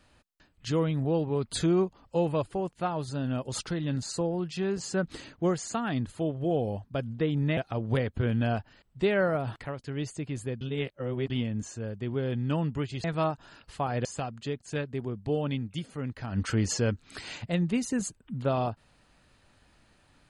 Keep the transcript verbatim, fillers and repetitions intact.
During World War Two, over four thousand Australian soldiers were assigned for war, but they never had a weapon. Their characteristic is that they were aliens. They were non-British, never fired subjects. They were born in different countries. And this is the